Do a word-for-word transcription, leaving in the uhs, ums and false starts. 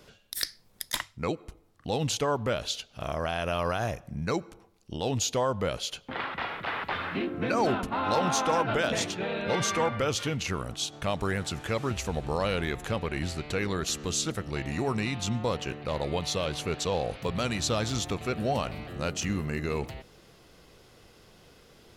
Nope. Lone Star Best. All right, all right. Nope. Lone Star Best. Nope. Lone Star Best. Lone Star Best Insurance. Comprehensive coverage from a variety of companies that tailor specifically to your needs and budget. Not a one-size-fits-all, but many sizes to fit one. That's you, amigo.